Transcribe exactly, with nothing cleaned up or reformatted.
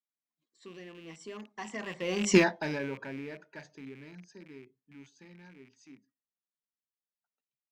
Su denominación hace referencia a la localidad castellonense de Lucena del Cid.